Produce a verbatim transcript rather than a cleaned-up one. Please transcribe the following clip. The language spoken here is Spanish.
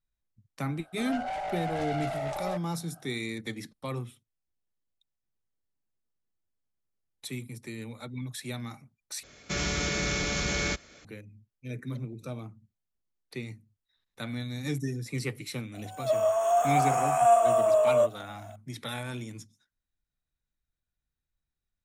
También, pero me enfocaba más este, de disparos. Sí, este, había uno que se llama, sí, que era el que más me gustaba. Sí, también es de ciencia ficción en el espacio. No es de rock, es de disparos, a disparar a aliens.